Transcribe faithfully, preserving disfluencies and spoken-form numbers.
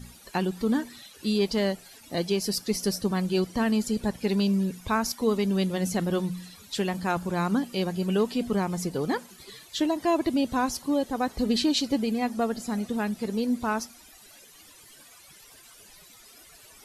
අලුත් වුණා. ඊයට ජේසුස් ක්‍රිස්තුස් තුමන්ගේ උත්ථානය සිහිපත් කරමින් පාස්කුව වෙනුවෙන් වන සැමරුම් ශ්‍රී ලංකාව පුරාම ඒ වගේම ලෝකයේ පුරාම සිදු වුණා. ශ්‍රී ලංකාවට මේ පාස්කුව තවත් විශේෂිත දිනයක් බවට සනිටුහන් කරමින් පාස්